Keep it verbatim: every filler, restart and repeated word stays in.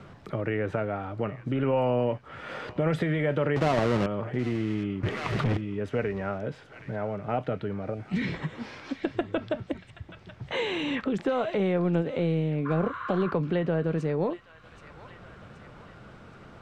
Horri ezaka, bueno, Bilbo Donostitik etorrita, ba, bueno, hiri, hiri ezberdina da, ez? Baina, bueno, adaptatu imarra. Justo, eh, bueno, eh, gaur talde kompleto etorri zaigu.